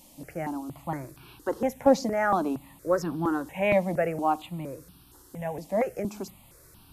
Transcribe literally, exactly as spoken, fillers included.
the piano and playing. But his personality wasn't one of, hey, everybody watch me. You know, it was very interesting.